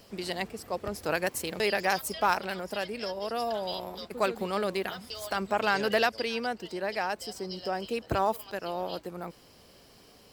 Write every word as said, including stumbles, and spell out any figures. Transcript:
Bisogna che scoprano sto ragazzino. I ragazzi parlano tra di loro e qualcuno lo dirà. Stanno parlando della prima, tutti i ragazzi, ho sentito anche i prof, però devono